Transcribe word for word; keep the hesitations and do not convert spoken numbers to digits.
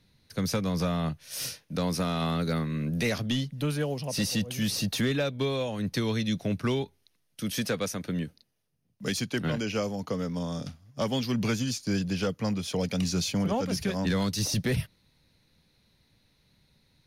comme ça dans un dans un, un derby. deux zéro, je rappelle. Si, si tu si tu élabores une théorie du complot, tout de suite ça passe un peu mieux. Bah, il s'était plaint ouais. déjà avant quand même. Hein. Avant de jouer le Brésil, il s'était déjà plaint de surorganisation. Non, parce qu'il avait anticipé.